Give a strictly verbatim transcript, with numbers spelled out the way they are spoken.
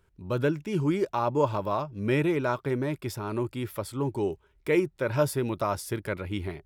بدلتی ہوئی آب و ہوا میرے علاقے میں کسانوں کی فصلوں کو کئی طرح سے متاثر کر رہی ہیں۔